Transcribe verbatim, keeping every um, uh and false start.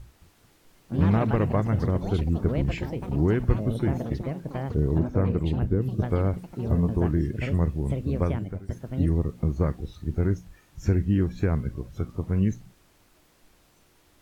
На барабанах грав Сергій Табунчик, двоє перкусистів – Олександр Лобіденко та Анатолій Шмаргун, бас-гітарист Ігор Закус, гітарист Сергій Овсянников, саксофоніст